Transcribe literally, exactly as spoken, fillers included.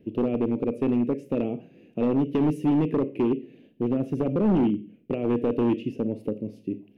Kultura a demokracie není tak stará, ale oni těmi svými kroky možná si zabraňují právě této větší samostatnosti.